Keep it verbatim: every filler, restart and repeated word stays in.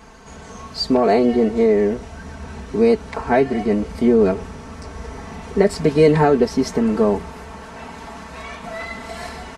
Small engine here with hydrogen fuel. Let's begin how the system goes.